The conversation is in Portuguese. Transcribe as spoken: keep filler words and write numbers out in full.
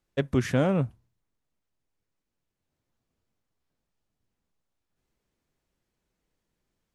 Vai puxando?